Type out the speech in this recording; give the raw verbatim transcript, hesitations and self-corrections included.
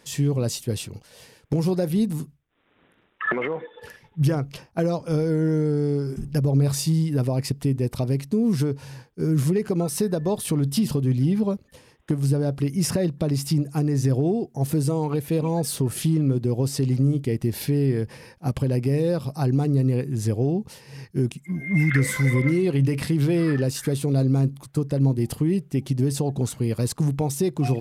sur la situation. Bonjour David. Bonjour. Bien. Alors, euh, d'abord, merci d'avoir accepté d'être avec nous. Je, euh, je voulais commencer d'abord sur le titre du livre que vous avez appelé « Israël-Palestine, année zéro », en faisant référence au film de Rossellini qui a été fait après la guerre, « Allemagne, année zéro euh, », où de souvenirs, il décrivait la situation de l'Allemagne totalement détruite et qui devait se reconstruire. Est-ce que vous pensez qu'aujourd'hui,